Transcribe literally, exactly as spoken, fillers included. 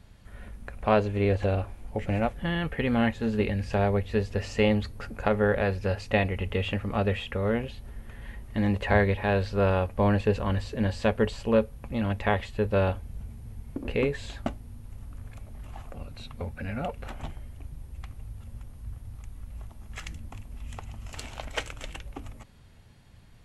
Pause the video to open it up, and pretty much this is the inside, which is the same cover as the standard edition from other stores. And then the Target has the bonuses on a, in a separate slip, you know, attached to the case. Let's open it up.